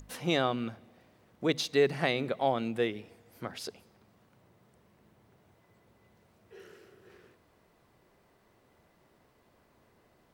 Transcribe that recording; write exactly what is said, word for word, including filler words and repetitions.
him which did hang on thee. Mercy.